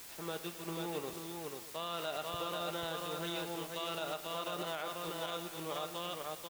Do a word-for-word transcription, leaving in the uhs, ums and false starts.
أحمد بن يونس قال أخبرنا زهير قال أخبرنا عبد الله بن عطاء